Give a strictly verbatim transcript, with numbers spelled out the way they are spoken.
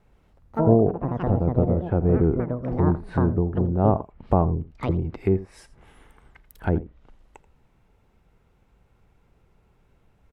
をダラダラ喋るボイスログな番組です。はい。